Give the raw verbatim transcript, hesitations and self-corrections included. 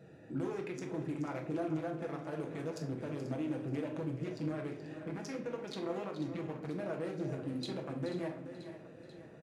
Luego de que se confirmara que el almirante Rafael Ojeda, secretario de Marina, tuviera COVID diecinueve, el presidente López Obrador admitió por primera vez desde que inició la pandemia